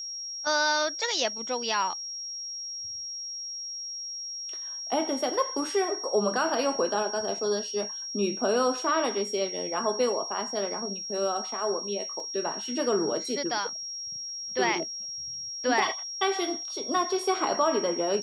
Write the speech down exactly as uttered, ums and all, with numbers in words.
呃，这个也不重要。哎，等一下，那不是我们刚才又回到了刚才说的是女朋友杀了这些人，然后被我发现了，然后女朋友要杀我灭口，对吧？是这个逻辑，对不对？是的，对不对？对对。但但是这那这些海报里的人